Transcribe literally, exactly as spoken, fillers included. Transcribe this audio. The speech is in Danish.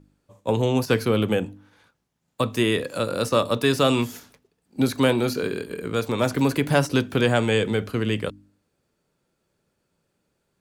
om homoseksuelle mænd. Og det, altså, og det er sådan, nu skal man, nu, hvad skal man, man skal måske passe lidt på det her med, med privilegier.